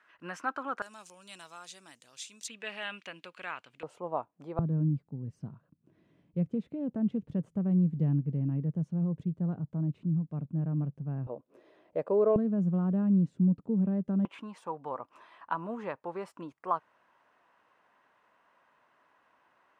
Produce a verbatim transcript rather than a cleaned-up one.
Dnes na tohle téma volně navážeme dalším příběhem, tentokrát v doslova divadelních kulisách. Jak těžké je tančit představení v den, kdy najdete svého přítele a tanečního partnera mrtvého? Jakou roli ve zvládání smutku hraje taneční soubor? A může pověstný tlak